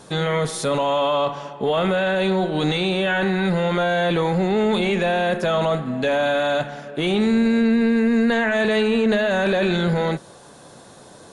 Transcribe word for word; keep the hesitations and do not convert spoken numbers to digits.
عسرا وما يغني عنه ماله إذا تردى إن علينا للهدى